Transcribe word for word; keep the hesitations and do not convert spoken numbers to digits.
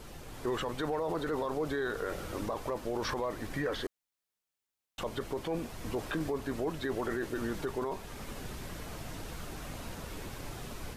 এবং সবচেয়ে বড় আমার যেটা গর্ব যে বাঁকুড়া পৌরসভার ইতিহাসে সবচেয়ে প্রথম দক্ষিণপন্থী ভোট, যে ভোটের বিরুদ্ধে কোনো